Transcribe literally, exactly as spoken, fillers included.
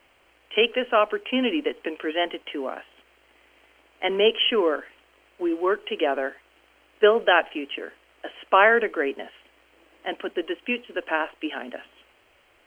take this opportunity that's been presented to us and make sure we work together, build that future, aspire to greatness, and put the disputes of the past behind us.